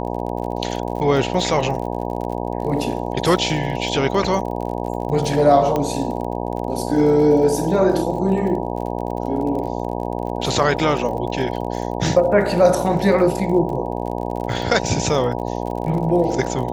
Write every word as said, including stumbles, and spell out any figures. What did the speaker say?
Ouais, je pense l'argent. Ok. Et toi, tu, tu dirais quoi, toi? Moi, je dirais l'argent aussi. Parce que c'est bien d'être reconnu. Mais bon, Ça s'arrête là, genre, ok. c'est pas ça qui va te remplir le frigo, quoi. Ouais, c'est ça, ouais, Donc bon, exactement.